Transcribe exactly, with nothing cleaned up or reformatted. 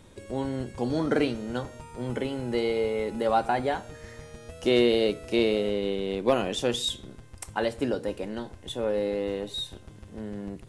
un, como un ring, ¿no? Un ring de, de batalla que, que, bueno, eso es al estilo Tekken, ¿no? Eso es... Mmm,